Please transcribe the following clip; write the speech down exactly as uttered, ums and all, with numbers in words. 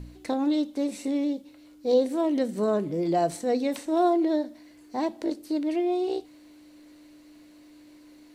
Quand l'été fut, et vole, vole, la feuille folle, à petit bruit.